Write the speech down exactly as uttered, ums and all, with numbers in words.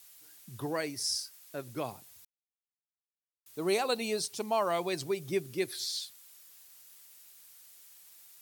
grace of God. The reality is tomorrow, as we give gifts,